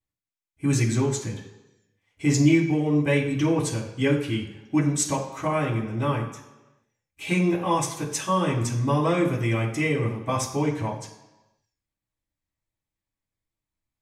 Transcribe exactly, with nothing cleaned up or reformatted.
He was exhausted. His newborn baby daughter, Yoki, wouldn't stop crying in the night. King asked for time to mull over the idea of a bus boycott.